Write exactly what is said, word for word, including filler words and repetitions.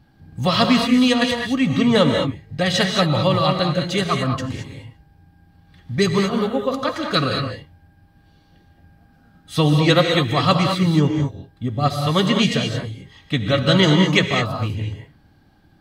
वहाबी सुन्नी आज पूरी दुनिया में दहशत का माहौल, आतंक का चेहरा बन चुके हैं, बेगुनाह लोगों को कत्ल कर रहे हैं। सऊदी अरब के वहाबी सुन्नियों को ये बात समझनी चाहिए कि गर्दनें उनके पास भी हैं।